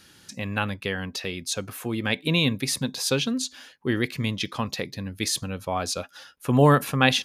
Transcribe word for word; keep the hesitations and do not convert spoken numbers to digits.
and none are guaranteed. So before you make any investment decisions, we recommend you contact an investment advisor. For more information